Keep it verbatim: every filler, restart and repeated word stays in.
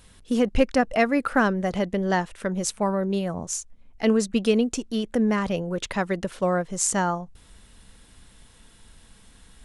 He had picked up every crumb that had been left from his former meals, and was beginning to eat the matting which covered the floor of his cell.